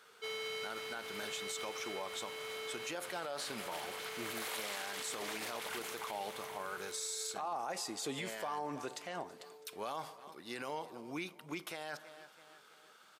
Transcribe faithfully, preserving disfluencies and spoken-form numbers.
not, not to mention sculpture walk. So, so Jeff got us involved, mm-hmm. and so we helped with the call to artists. And, ah, I see. So you found the talent. Well, you know, we we cast